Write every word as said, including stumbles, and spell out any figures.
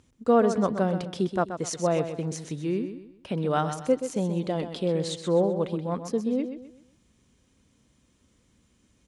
God is not going to keep up this way of things for you. Can you ask it, seeing you don't care a straw what he wants of you?